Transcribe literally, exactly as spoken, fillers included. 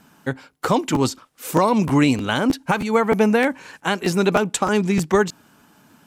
come to us from Greenland. Have you ever been there? And isn't it about time these birds